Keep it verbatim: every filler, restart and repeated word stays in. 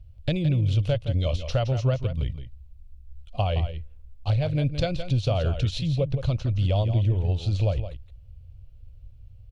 Any news affecting us travels rapidly. I, I have an intense desire to see what the country beyond the Urals is like.